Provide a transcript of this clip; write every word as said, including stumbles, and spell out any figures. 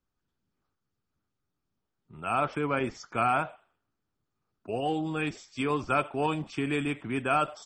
Наши войска полностью закончили ликвидацию